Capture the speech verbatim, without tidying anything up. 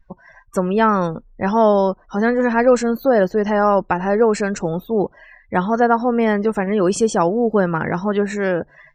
怎么样，然后好像就是他肉身碎了，所以他要把他的肉身重塑，然后再到后面就反正有一些小误会嘛，然后就是